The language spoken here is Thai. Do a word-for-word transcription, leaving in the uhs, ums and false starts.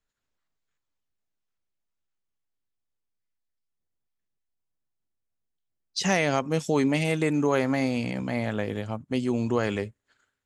ใช่ครับไม่คุยไม่ให้เล่นด้วยไม่ไม่อะไรเลยครับไม่ยุ่งด้วยเลย